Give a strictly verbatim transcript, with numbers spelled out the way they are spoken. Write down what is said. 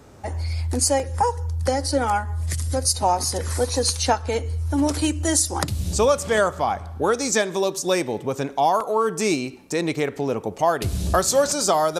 and say, oh, that's an R. Let's toss it. Let's just chuck it, and we'll keep this one. So let's verify. Were these envelopes labeled with an R or a D to indicate a political party? Our sources are the